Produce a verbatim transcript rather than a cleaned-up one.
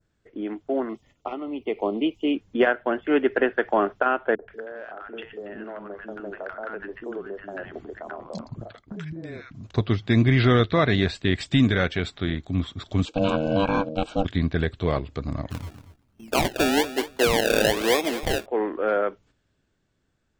impun anumite condiții, iar Consiliul de Presă constată că aceste norme sunt încălcate de fiul de Republica Moldova. Totuși, de îngrijorătoare este extinderea acestui, cum, cum spunea, efort intelectual până la urmă. Dacă este să luăm în calcul uh,